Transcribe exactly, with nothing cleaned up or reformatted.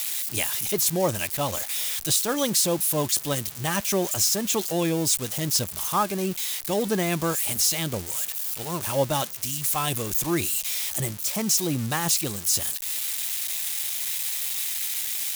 Yeah, it's more than a color. The Sterling Soap folks blend natural essential oils with hints of mahogany, golden amber, and sandalwood. Or how about D five oh three, an intensely masculine scent?